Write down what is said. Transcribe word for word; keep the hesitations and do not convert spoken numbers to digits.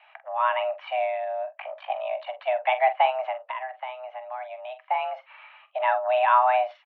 wanting to continue to do bigger things and better things and more unique things, you know, we always